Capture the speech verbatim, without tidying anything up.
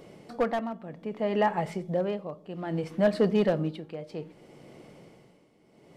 કોટામાં ભરતી થયેલા આશિષ દવે હોકીમાં નેશનલ સુધી રમી ચૂક્યા છે।